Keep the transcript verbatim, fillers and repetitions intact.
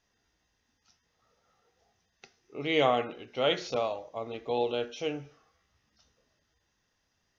Leon Draisaitl on the goal etching.